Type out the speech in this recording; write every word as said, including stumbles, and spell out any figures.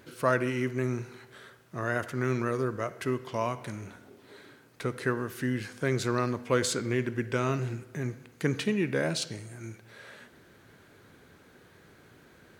Friday evening, or afternoon rather, about two o'clock, and took care of a few things around the place that needed to be done, and, and continued asking. And